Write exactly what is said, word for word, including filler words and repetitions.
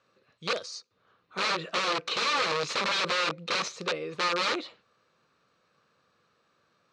Yes. All right, uh, Kara is some of our guest today, is that right?